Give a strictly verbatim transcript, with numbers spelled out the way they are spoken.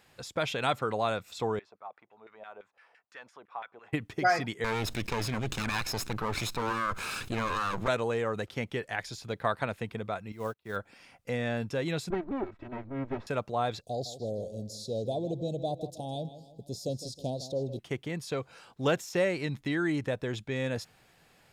especially, and I've heard a lot of stories about people moving out of densely populated big right. city areas because, you know, they can't access the grocery store, or, you know, uh, readily, or they can't get access to the car, kind of thinking about New York here. And, uh, you know, so they moved, and they moved and set up lives elsewhere. And so that would have been about the time that the census count started to kick in. So let's say in theory that there's been a